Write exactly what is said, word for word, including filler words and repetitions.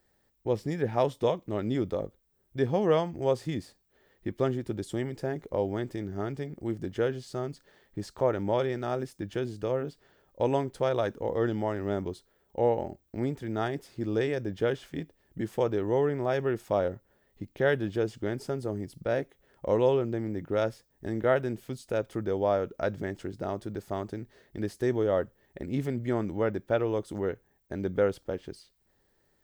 was neither house dog nor new dog. The whole realm was his. He plunged into the swimming tank, or went in hunting with the judge's sons, he escorted Molly and Alice, the judge's daughters, or long twilight or early morning rambles, or wintry nights he lay at the judge's feet before the roaring library fire. He carried the judge's grandsons on his back, or lulled them in the grass, and guarded footsteps through the wild adventures down to the fountain in the stable yard, and even beyond where the padlocks were and the berries patches.